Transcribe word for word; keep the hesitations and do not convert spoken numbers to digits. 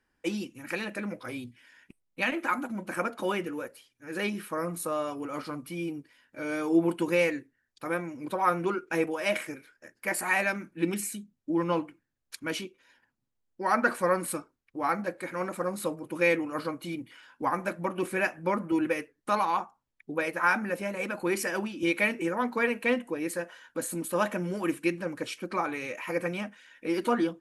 واقعيين، يعني خلينا نتكلم واقعيين. يعني انت عندك منتخبات قويه دلوقتي زي فرنسا والارجنتين آه، وبرتغال. تمام، وطبعا دول هيبقوا اخر كاس عالم لميسي ورونالدو. ماشي. وعندك فرنسا، وعندك احنا قلنا فرنسا والبرتغال والارجنتين. وعندك برضو الفرق برضو اللي بقت طالعه وبقت عامله فيها لعيبه كويسه قوي. هي كانت هي طبعا كويس- كانت كويسه، بس مستواها كان مقرف جدا، ما كانتش بتطلع لحاجه تانية. ايطاليا